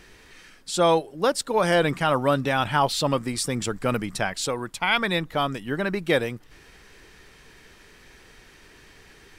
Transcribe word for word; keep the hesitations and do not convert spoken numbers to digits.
So let's go ahead and kind of run down how some of these things are going to be taxed. So retirement income that you're going to be getting